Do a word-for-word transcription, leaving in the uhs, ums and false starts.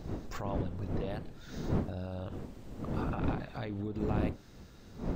problem with that. uh, I, I would like